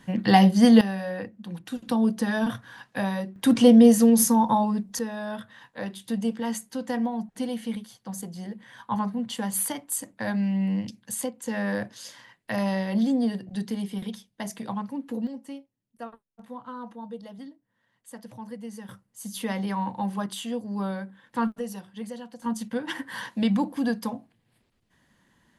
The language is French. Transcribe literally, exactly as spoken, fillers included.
La ville, heu, donc tout en hauteur, heu, toutes les maisons sont en hauteur, heu, tu te déplaces totalement en téléphérique dans cette ville. En fin de compte, tu as sept, hem, sept, heu heu, lignes de téléphérique parce qu'en fin de compte, pour monter d'un point A à un point B de la ville, ça te prendrait des heures si tu allais en en voiture ou heu, enfin des heures, j'exagère peut-être un petit peu, mais beaucoup de temps.